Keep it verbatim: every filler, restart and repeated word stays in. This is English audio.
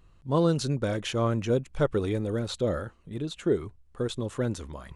Mullins and Bagshaw and Judge Pepperley and the rest are, it is true, personal friends of mine.